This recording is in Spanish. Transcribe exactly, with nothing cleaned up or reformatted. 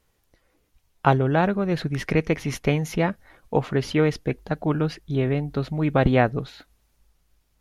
A lo largo de su discreta existencia ofreció espectáculos y eventos muy variados.